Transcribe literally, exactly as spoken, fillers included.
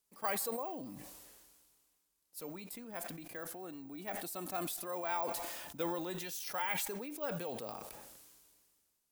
Christ alone. So we too have to be careful, and we have to sometimes throw out the religious trash that we've let build up.